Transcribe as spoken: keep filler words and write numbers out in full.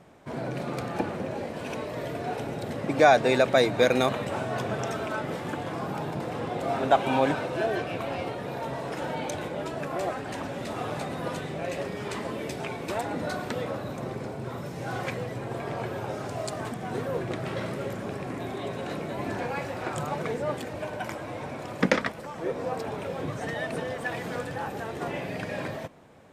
Pigado ila fiber, no? Madakmol.